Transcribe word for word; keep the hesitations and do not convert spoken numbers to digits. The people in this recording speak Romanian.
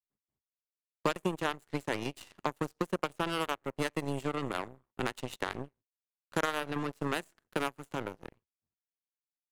Părți din ce am scris aici au fost puse persoanelor apropiate din jurul meu, în acești ani, cărora le mulțumesc că mi-au fost alături.